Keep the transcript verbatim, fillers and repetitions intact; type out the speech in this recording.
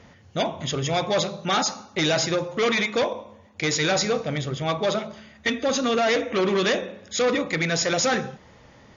¿no? En solución acuosa, más el ácido clorhídrico, que es el ácido, también solución acuosa. Entonces nos da el cloruro de sodio, que viene a ser la sal.